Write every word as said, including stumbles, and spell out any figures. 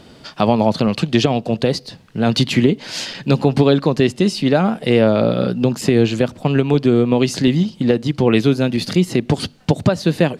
Avant de rentrer dans le truc, déjà on conteste l'intitulé. Donc on pourrait le contester celui-là. Et euh, donc c'est, je vais reprendre le mot de Maurice Lévy. Il a dit pour les autres industries, c'est pour pour pas se faire